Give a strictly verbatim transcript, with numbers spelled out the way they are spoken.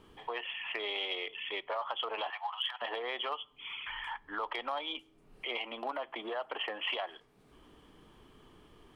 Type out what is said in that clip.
Después se, se trabaja sobre las devoluciones de ellos. Lo que no hay es ninguna actividad presencial.